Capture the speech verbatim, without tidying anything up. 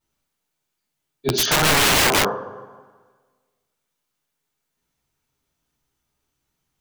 It's coming short.